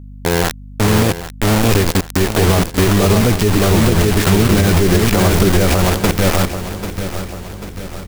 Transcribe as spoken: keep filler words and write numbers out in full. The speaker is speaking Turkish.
olan yıllarında geri kalınmaya böyle bir şey var.